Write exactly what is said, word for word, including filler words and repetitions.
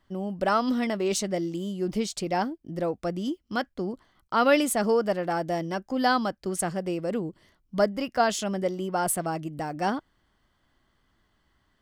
ನು ಬ್ರಾಹ್ಮಣ ವೇಷದಲ್ಲಿ ಯುಧಿಷ್ಠಿರ, ದ್ರೌಪದಿ ಮತ್ತು ಅವಳಿ ಸಹೋದರರಾದ ನಕುಲ ಮತ್ತು ಸಹದೇವರು ಬದ್ರಿಕಾಶ್ರಮದಲ್ಲಿ ವಾಸವಾಗಿದ್ದಾಗ